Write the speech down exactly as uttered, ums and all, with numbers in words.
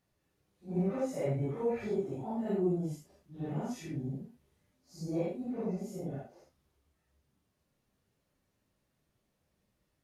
Il possède des propriétés antagonistes de l'insuline, qui est hypoglycémiote.